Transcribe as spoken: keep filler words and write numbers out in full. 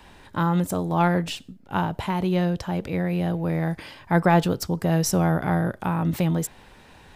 Um, it's a large uh, patio type area where our graduates will go. So our, our um, families.